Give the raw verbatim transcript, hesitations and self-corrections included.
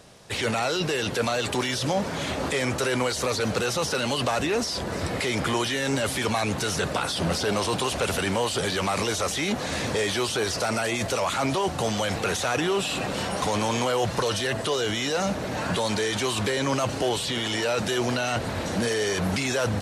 Regional del tema del turismo. Entre nuestras empresas tenemos varias que incluyen firmantes de paso. Nosotros preferimos llamarles así. Ellos están ahí trabajando como empresarios con un nuevo proyecto de vida donde ellos ven una posibilidad de una eh, vida